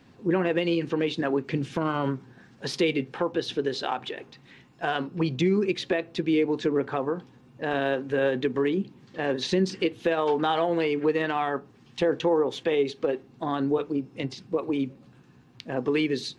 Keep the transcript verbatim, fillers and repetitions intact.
We don't have any information that would confirm a stated purpose for this object. Um, we do expect to be able to recover uh, the debris uh, since it fell not only within our territorial space, but on what we what we uh, believe is